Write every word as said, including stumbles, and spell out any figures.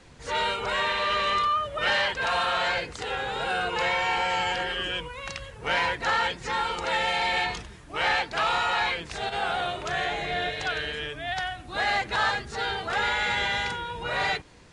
To win, we're going to win. We're going to win. We're going to win. We're going to win.